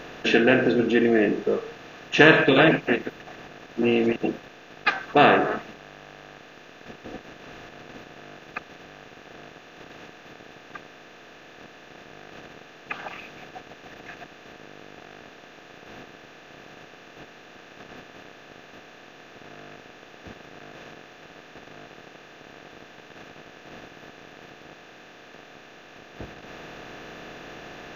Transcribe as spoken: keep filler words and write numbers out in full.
Eccellente suggerimento. Certo è che mi, mi... vai.